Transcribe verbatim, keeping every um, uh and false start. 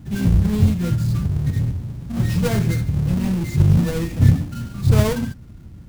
he really gets a treasure in any situation. So